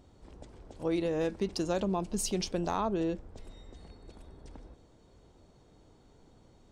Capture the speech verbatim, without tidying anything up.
Leute, bitte, seid doch mal ein bisschen spendabel.